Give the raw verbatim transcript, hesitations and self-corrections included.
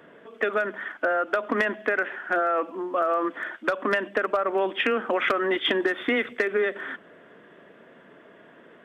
Көптөгөн документтер документтер бар болчу. Ошонун ичинде сейфтеги